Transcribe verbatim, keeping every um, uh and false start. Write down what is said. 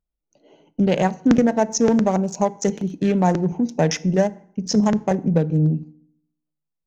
In der ersten Generation waren es hauptsächlich ehemalige Fußballspieler, die zum Handball übergingen.